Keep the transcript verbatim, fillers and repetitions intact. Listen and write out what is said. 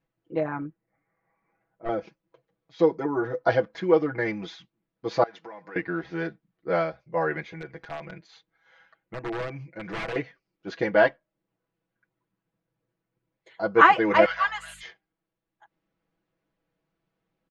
Yeah. Uh, so there were, I have two other names besides Braun Breaker that uh, Mari mentioned in the comments. Number one, Andrade just came back. I bet I, they would I have.